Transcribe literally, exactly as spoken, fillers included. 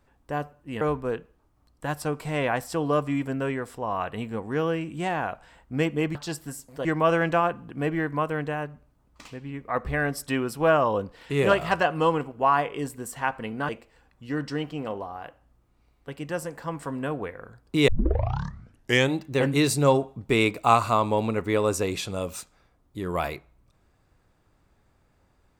that, you know, but that's okay. I still love you even though you're flawed. And you go, really? Yeah. Maybe, maybe just this, like your mother and dad, maybe your mother and dad, maybe you, our parents do as well. And yeah. you like have that moment of why is this happening? Not like you're drinking a lot. Like it doesn't come from nowhere. Yeah. And there and, is no big aha moment of realization of, you're right.